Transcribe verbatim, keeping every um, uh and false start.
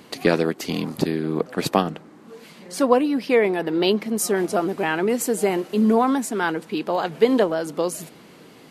together a team to respond. So what are you hearing are the main concerns on the ground? I mean, this is an enormous amount of people. I've been to Lesbos.